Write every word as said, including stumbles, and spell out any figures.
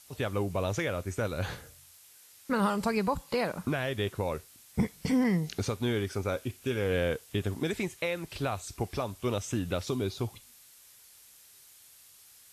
så jävla obalanserat istället. Men har de tagit bort det då? Nej, det är kvar. Så att nu är det liksom så här ytterligare irritation. Men det finns en klass på plantornas sida som är så